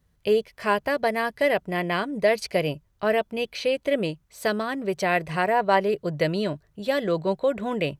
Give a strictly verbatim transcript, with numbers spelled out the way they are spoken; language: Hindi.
एक खाता बनाकर अपना नाम दर्ज करें और अपने क्षेत्र में समान विचारधारा वाले उद्यमियों या लोगों को ढूंढें।